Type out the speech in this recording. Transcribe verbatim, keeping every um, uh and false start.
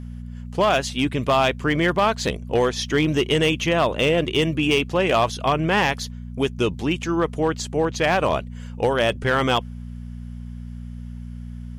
Plus, you can buy Premier Boxing or stream the N H L and N B A playoffs on Max with the Bleacher Report Sports add-on or at Paramount.